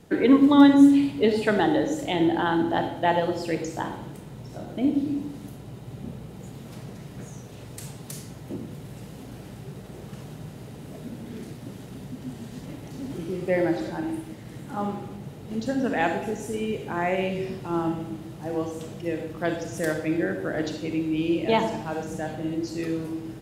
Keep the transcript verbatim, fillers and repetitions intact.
Influence is tremendous, and um, that, that illustrates that. So thank you. Thank you very much, Connie. Um, in terms of advocacy, I um, I will give credit to Sarah Finger for educating me as yeah. to how to step into